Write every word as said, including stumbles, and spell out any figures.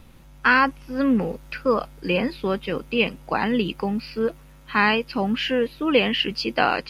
阿兹姆特连锁酒店管理公司还从事苏联时期的